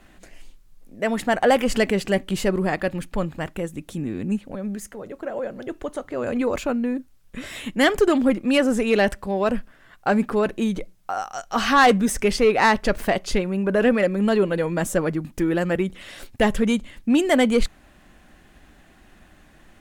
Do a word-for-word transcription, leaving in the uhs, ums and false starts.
De most már a leges-leges legkisebb ruhákat most pont már kezdik kinőni. Olyan büszke vagyok rá, olyan nagyobb pocakja, olyan gyorsan nő. Nem tudom, hogy mi az az életkor, amikor így a, a high büszkeség átcsap fat shamingbe, de remélem még nagyon-nagyon messze vagyunk tőle, mert így, tehát, hogy így minden egyes